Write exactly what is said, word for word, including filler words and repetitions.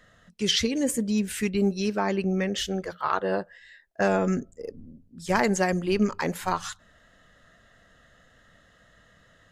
Geschehnisse, die für den jeweiligen Menschen gerade ähm, ja in seinem Leben einfach